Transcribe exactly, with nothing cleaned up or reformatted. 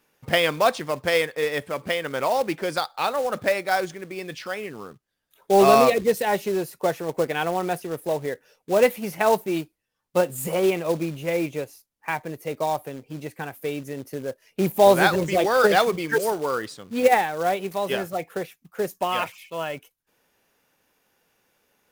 paying much if I'm paying if I'm paying him at all, because I, I don't want to pay a guy who's going to be in the training room. Well, uh, let me just ask you this question real quick, and I don't want to mess your flow here. What if he's healthy, but Zay and O B J just happen to take off, and he just kind of fades into the he falls well, that into would his, be like, wor- Chris, that would be Chris, more worrisome. Yeah, right. He falls yeah. into his like Chris Chris Bosh yeah. like.